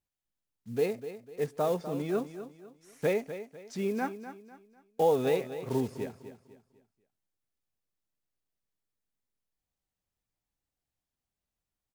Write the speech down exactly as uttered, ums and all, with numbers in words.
B, Estados Unidos, C, China o D, Rusia.